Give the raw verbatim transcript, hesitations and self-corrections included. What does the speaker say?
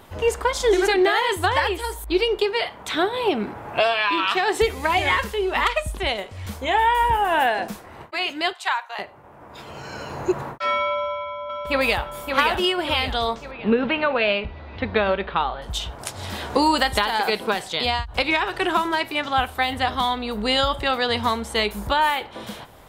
These questions are not advice. How... You didn't give it time. Uh, you chose it right yeah. after you asked it. Yeah. Wait, milk chocolate. Here we go. Here we How go. do you Here handle moving away to go to college? Ooh, that's That's tough. a good question. Yeah. If you have a good home life, you have a lot of friends at home, you will feel really homesick, but